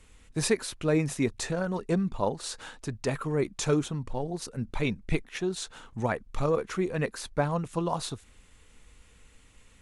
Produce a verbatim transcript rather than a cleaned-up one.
This explains the eternal impulse to decorate totem poles and paint pictures, write poetry and expound philosophy.